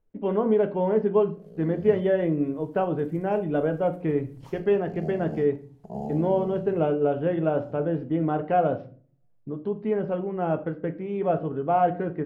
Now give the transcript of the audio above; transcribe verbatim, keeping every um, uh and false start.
Tipo, ¿no? Mira, con ese gol te metían ya en octavos de final y la verdad que qué pena, qué pena que, que no, no estén la- las reglas tal vez bien marcadas. ¿No? ¿Tú tienes alguna perspectiva sobre el V A R? ¿Crees que